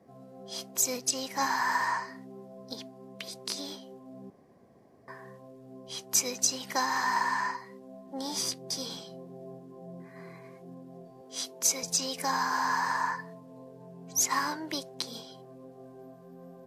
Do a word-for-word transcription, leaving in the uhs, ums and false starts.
羊が一匹、羊が二匹、羊が三匹、